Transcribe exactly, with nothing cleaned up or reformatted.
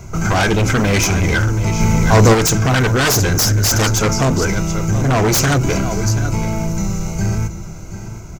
private information here. Although it's a private residence, the steps are public, and always have been.